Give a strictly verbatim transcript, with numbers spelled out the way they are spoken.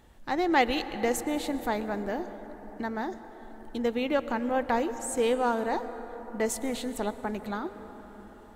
அதே மாதிரி destination file வந்து நம்ம இந்த வீடியோ கன்வெர்ட் ஆகி சேவ் ஆகிற டெஸ்டினேஷன் செலக்ட் பண்ணிக்கலாம்.